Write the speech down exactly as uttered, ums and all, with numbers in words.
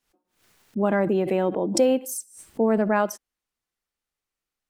what are the available dates for the routes